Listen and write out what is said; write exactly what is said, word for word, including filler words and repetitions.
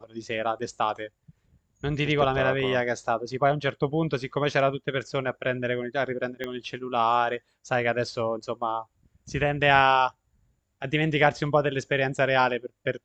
di sera, d'estate. Non ti dico la meraviglia Spettacolo. che è stato. Sì, poi a un certo punto, siccome c'era tutte persone a prendere con il, a riprendere con il cellulare, sai che adesso, insomma, si tende a, a dimenticarsi un po' dell'esperienza reale per, per